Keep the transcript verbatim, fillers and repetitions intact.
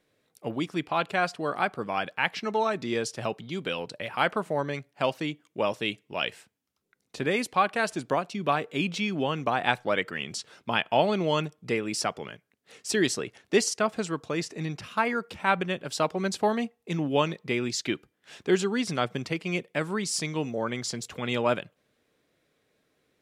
a weekly podcast where I provide actionable ideas to help you build a high-performing, healthy, wealthy life. Today's podcast is brought to you by A G one by Athletic Greens, my all-in-one daily supplement. Seriously, this stuff has replaced an entire cabinet of supplements for me in one daily scoop. There's a reason I've been taking it every single morning since twenty eleven.